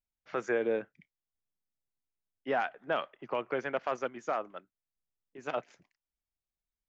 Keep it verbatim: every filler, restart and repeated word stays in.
fazer. Uh... Yeah, não, e qualquer coisa ainda fazes amizade, mano. Exato.